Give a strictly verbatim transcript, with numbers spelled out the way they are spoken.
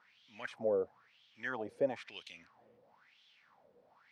much more nearly finished looking.